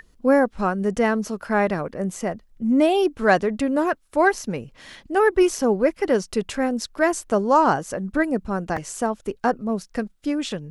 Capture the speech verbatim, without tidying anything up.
Whereupon the damsel cried out and said, Nay, brother, do not force me, nor be so wicked as to transgress the laws and bring upon thyself the utmost confusion.